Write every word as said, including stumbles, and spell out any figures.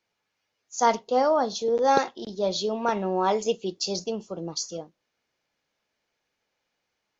Cerqueu ajuda i llegiu manuals i fitxers d'informació.